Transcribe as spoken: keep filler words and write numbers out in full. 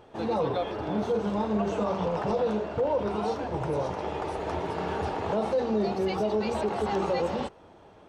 Myślę, że mamy już tam prawie połowę zawodników była. Następnych zawodników, którzy zawodników.